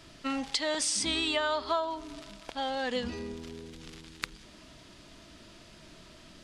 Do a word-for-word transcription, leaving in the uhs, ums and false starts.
To see your home,